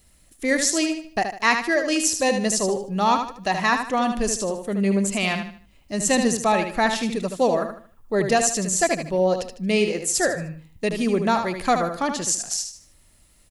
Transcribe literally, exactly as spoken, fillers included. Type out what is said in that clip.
Fiercely but accurately sped missile knocked the half-drawn pistol from Newman's hand and sent his body crashing to the floor, where Destin's second bullet made it certain that he would not recover consciousness.